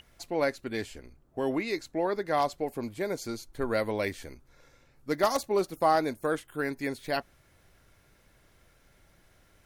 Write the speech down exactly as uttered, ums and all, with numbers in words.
Gospel Expedition, where we explore the gospel from Genesis to Revelation. The gospel is defined in First Corinthians chapter